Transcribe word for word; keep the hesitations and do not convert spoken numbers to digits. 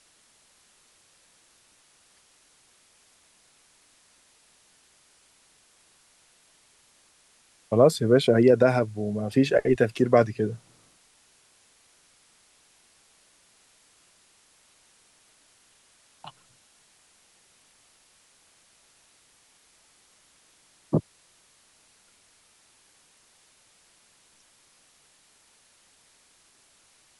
خلاص يا باشا، هي دهب وما فيش اي تفكير بعد كده.